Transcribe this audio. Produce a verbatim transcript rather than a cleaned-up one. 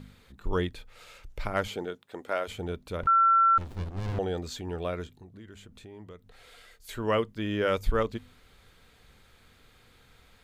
Great, passionate, compassionate, uh, not only on the senior leadership team, but throughout the uh, throughout the